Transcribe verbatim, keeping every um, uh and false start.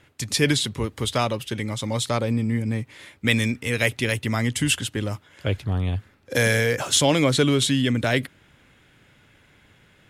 det tætteste på, på startopstillinger, som også starter ind i ny og næ, men en, en rigtig, rigtig mange tyske spillere. Rigtig mange, ja. Øh, Zornig var selv ud at sige, jamen der er ikke